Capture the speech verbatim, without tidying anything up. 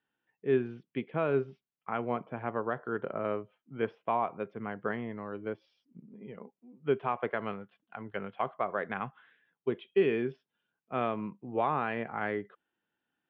is because I want to have a record of this thought that's in my brain, or this, you know, the topic I'm gonna I'm gonna talk about right now, which is um, why I